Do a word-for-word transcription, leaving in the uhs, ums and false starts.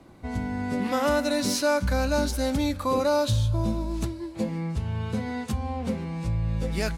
Madre, sácalas de mi corazón.